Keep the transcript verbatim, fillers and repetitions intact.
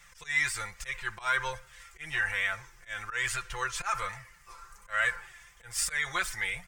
please, and take your Bible in your hand and raise it towards heaven, all right, and say with me,